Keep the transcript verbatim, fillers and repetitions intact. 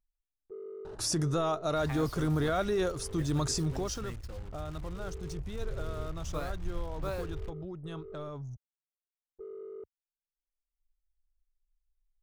Всегда радио Крым Реалии, в студии Максим Кошелев. Напоминаю, что теперь наше радио выходит по будням в